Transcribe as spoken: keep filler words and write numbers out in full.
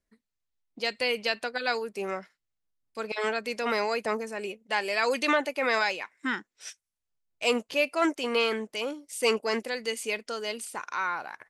Ya te, ya toca la última, porque en un ratito me voy y tengo que salir. Dale, la última antes que me vaya. Hmm. ¿En qué continente se encuentra el desierto del Sahara?